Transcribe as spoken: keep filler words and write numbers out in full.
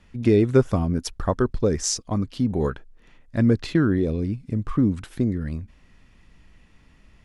He gave the thumb its proper place on the keyboard and materially improved fingering.